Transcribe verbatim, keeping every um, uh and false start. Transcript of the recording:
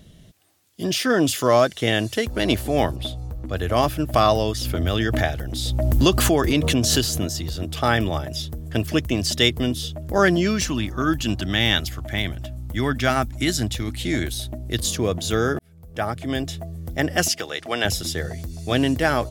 Insurance fraud can take many forms, but it often follows familiar patterns. Look for inconsistencies in timelines, conflicting statements, or unusually urgent demands for payment. Your job isn't to accuse, it's to observe, document, and escalate when necessary. When in doubt,